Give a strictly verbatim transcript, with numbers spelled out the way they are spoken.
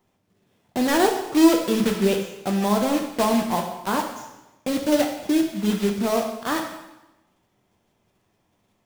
Another school integrates a modern form of art, interactive digital art.